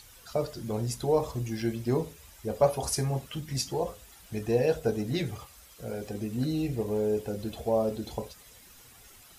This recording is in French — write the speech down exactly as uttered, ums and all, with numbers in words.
Craft, dans l'histoire du jeu vidéo, il n'y a pas forcément toute l'histoire, mais derrière, tu as des livres. Euh, tu as des livres, euh, tu as deux, trois, deux, trois